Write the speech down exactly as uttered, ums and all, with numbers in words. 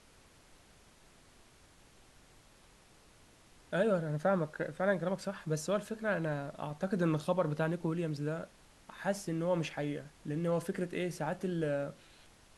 ايوه انا فاهمك فعلا، كلامك صح، بس هو الفكره انا اعتقد ان الخبر بتاع نيكو ويليامز ده، حاسس ان هو مش حقيقه، لان هو فكره ايه ساعات